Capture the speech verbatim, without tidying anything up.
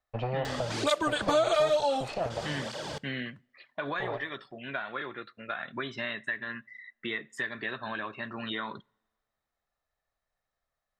这些很 Liberty Bell。嗯嗯，哎，我也有这个同感，我也有这个同感。我以前也在跟别在跟别的朋友聊天中也有。